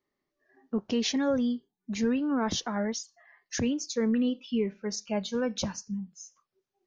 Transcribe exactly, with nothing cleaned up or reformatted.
Occasionally, during rush hours, trains terminate here for schedule adjustments.